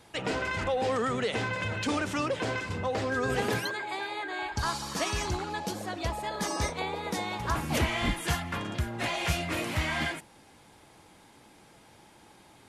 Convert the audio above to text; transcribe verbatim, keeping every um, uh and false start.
Oh, Rudy, tutti frutti, oh, Rudy. Lei è una, tu sabias el N N A. Hands up, baby, hands.